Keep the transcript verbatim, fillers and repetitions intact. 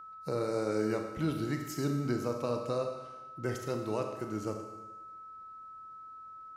Euh, il y a plus de victimes des attentats d'extrême droite que des attentats